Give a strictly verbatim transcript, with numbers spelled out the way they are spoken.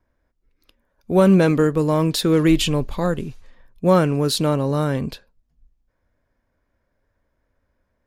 One member belonged to a regional party, one was non-aligned.